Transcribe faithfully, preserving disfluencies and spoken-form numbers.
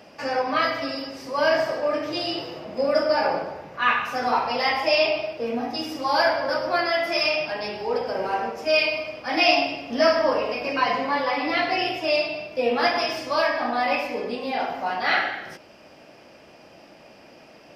અક્ષરોમાંથી સ્વર ઓળખી ગોળ કરો. આ અક્ષરો આપેલા છે તેમાંથી સ્વર ઓળખવાના છે અને ગોળ કરવાનું છે અને લખો એટલે કે બાજુમાં લાઈન આપેલી છે તેમાં તે સ્વર તમારે શોધીને લખવાના